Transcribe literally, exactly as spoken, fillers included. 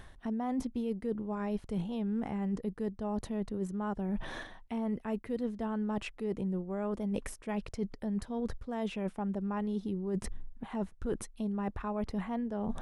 I meant to be a good wife to him and a good daughter to his mother, and I could have done much good in the world and extracted untold pleasure from the money he would have put in my power to handle.